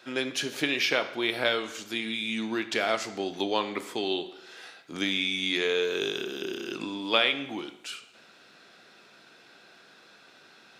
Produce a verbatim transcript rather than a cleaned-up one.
And then to finish up, we have the redoubtable, the wonderful, the uh, languid